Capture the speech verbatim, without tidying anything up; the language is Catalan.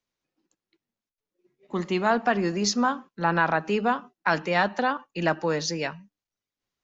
Cultivà el periodisme, la narrativa, el teatre i la poesia.